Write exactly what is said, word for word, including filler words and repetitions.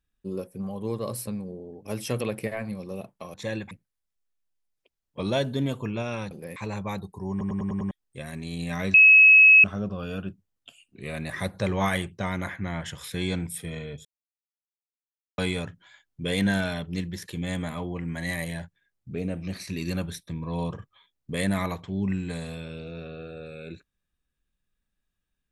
في الموضوع ده اصلا، وهل شغلك يعني ولا لا ولا شقلب. والله الدنيا كلها ايه؟ حالها بعد كورونا، يعني عايز حاجة اتغيرت. يعني حتى الوعي بتاعنا احنا شخصيا في في غير. بقينا بنلبس كمامة أول ما نعيا، بقينا بنغسل ايدينا باستمرار، بقينا على طول آه،